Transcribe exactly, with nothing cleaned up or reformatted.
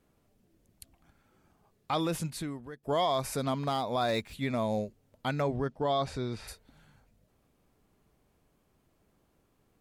I listen to Rick Ross, and I'm not like, you know, I know Rick Ross is